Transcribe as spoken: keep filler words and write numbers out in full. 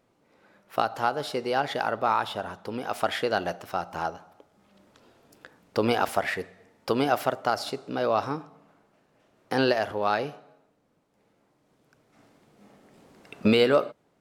faatahada shidayaasha arbaca cashara tumi afar shid la faatahada tumi afar shid tumi afartaas shid may waha in la erwaay meelo